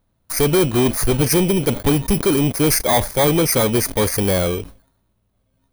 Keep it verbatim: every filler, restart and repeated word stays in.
civil groups representing the political interests of former service personnel.